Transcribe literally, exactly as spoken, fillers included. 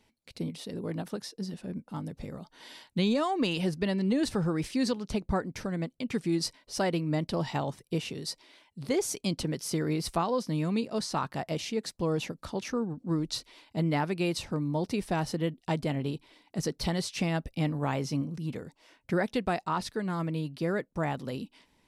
Continue to say the word Netflix as if I'm on their payroll. Naomi has been in the news for her refusal to take part in tournament interviews, citing mental health issues. This intimate series follows Naomi Osaka as she explores her cultural roots and navigates her multifaceted identity as a tennis champ and rising leader. Directed by Oscar nominee Garrett Bradley,